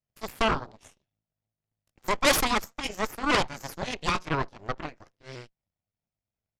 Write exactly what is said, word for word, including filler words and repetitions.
фіксованості. За те, що я встиг засвоїти за свої п'ять років, наприклад.